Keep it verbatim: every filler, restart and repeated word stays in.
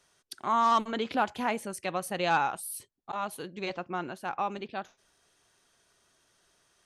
Ja, men det är klart Kajsa ska vara seriös. Alltså, du vet att man säger, ja men det är klart